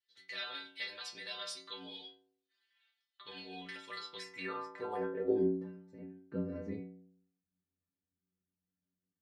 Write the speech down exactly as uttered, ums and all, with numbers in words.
explicaba y además me daba así como, como refuerzos positivos. Qué buena pregunta, ¿sí? Cosas así.